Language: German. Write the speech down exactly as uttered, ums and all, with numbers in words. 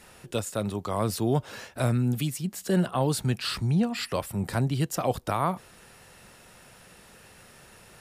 Das dann sogar so. Ähm, wie sieht es denn aus mit Schmierstoffen? Kann die Hitze auch da